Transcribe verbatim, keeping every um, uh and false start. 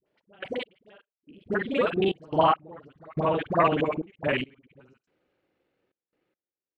But I think that for you it means a lot more than probably, probably what we pay you.